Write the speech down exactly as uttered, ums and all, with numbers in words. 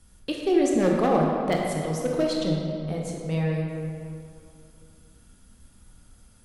"If there is no God, that settles the question," answered Mary.